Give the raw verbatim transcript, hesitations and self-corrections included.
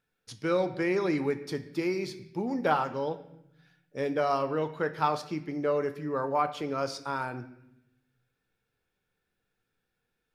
It's Bill Bailey with today's boondoggle. And a uh, real quick housekeeping note, if you are watching us on